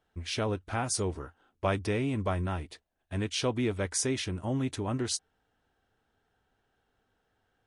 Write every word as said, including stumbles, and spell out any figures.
shall it pass over, by day and by night, and it shall be a vexation only to understand.